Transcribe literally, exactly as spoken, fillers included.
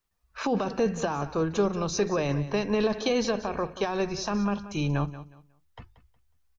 Fu battezzato il giorno seguente nella chiesa parrocchiale di San Martino.